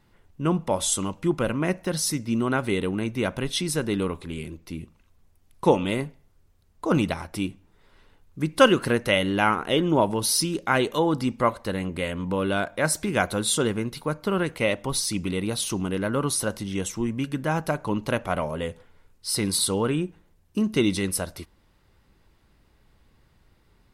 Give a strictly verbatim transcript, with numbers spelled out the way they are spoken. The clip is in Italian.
non possono più permettersi di non avere una idea precisa dei loro clienti. Come? Con i dati. Vittorio Cretella è il nuovo C I O di Procter and Gamble e ha spiegato al Sole ventiquattro Ore che è possibile riassumere la loro strategia sui big data con tre parole: sensori, intelligenza artificiale.